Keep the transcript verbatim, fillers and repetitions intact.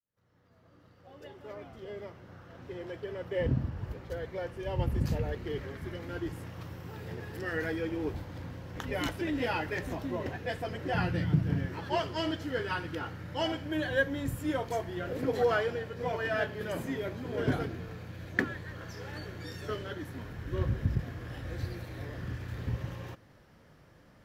Okay, make you not dead. You try glad to have a sister like Kate. You sit down like this. Murder your youth. You can't see the car there, bro. That's the car there. How much you really on the car? How much minutes let me see your copy? You know why? You don't even know where you are, you know. See your know that. Sit down like this, man. Go.